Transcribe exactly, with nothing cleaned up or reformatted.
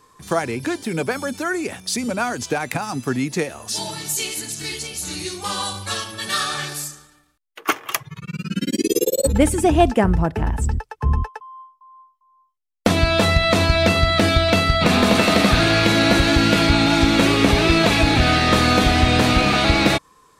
Friday, good through November thirtieth. See Menards dot com for details. More season's greetings to you all from Menards. This is a HeadGum podcast.